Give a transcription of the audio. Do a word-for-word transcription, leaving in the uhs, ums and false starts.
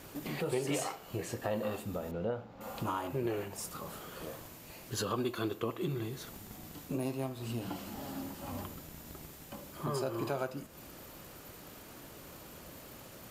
Das Wenn die, hier ist kein Elfenbein, oder? Nein, Nö. Ist drauf. Okay. Wieso haben die keine Dot-Inlays? Nee, die haben sie hier. Konzertgitarre, die